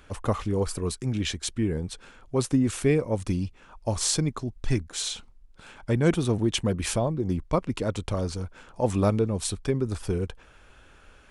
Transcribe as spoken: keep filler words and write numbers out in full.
of Cagliostro's English experience was the affair of the arsenical pigs, a notice of which may be found in the Public Advertiser of London of September the third,